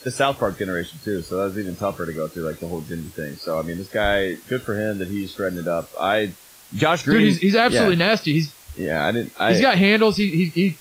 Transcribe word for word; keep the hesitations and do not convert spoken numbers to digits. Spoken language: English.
the South Park generation too, so that was even tougher to go through, like the whole Gingy thing. So I mean, this guy, good for him that he's shredding it up. I, Josh Green, dude, he's, he's absolutely yeah. nasty. He's yeah, I didn't. I, he's got handles. He he he